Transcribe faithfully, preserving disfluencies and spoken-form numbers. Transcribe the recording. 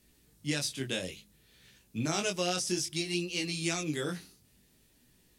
yesterday. None of us is getting any younger.